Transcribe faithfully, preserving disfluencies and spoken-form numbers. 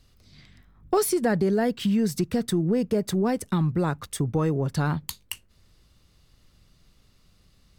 osita dey like use the kettle wey get white and black to boil water.